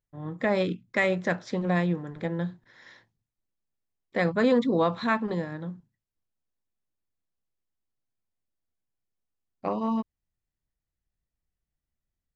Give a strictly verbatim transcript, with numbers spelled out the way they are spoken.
อ๋อไกลไกลจากเชียงรายอยู่เหมือนกันนะแต่ก็ยังถือว่าภาคเหนือเนาะก็